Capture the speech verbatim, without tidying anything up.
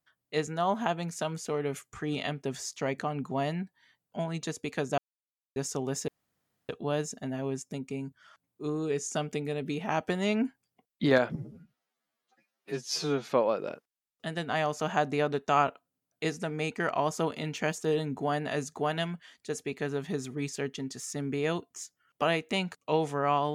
Is Null having some sort of preemptive strike on Gwen? Only just because that was the solicit it was, and I was thinking, ooh, is something going to be happening? Yeah. It sort of felt like that. And then I also had the other thought, is the Maker also interested in Gwen as Gwenom just because of his research into symbiotes? But I think overall,